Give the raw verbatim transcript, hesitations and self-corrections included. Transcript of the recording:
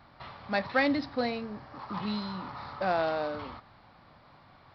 My friend is playing the uh,